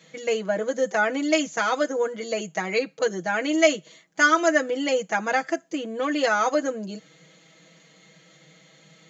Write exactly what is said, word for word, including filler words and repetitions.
இல்லை வருவது தானில்லை சாவது ஒன்றில்லை தழைப்பது தானில்லை தாமதமில்லை தமரகத்து இன்னொளி ஆவதும்